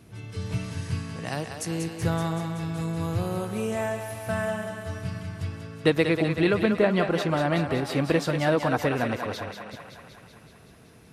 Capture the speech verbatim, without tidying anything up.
Desde que cumplí los veinte años aproximadamente, siempre he soñado con hacer grandes cosas.